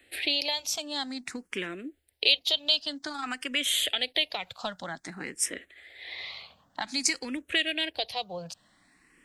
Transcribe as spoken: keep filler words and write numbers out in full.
Freelancing এ আমি ঢুকলাম, এর জন্যে কিন্তু আমাকে বেশ অনেকটাই কাঠখড় পোড়াতে হয়েছে। আপনি যে অনুপ্রেরণার কথা বলছেন,